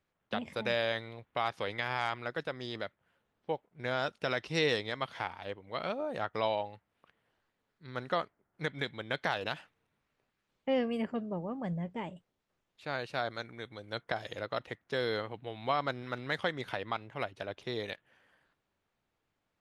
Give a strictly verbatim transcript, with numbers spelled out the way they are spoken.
จัดแสดงปลาสวยงามแล้วก็จะมีแบบพวกเนื้อจระเข้อย่างเงี้ยมาขายผมก็เอออยากลองมันก็หนึบหนึบเหมือนเนื้อไก่นะเออมีแต่คนบอกว่าเหมือนเนื้อไก่ใช่ใช่มันหนึบเหมือนเนื้อไก่แล้วก็เท็กเจอร์ผมผมว่ามันมันไม่ค่อยมีไขมันเท่าไหร่จระเข้เนี่ย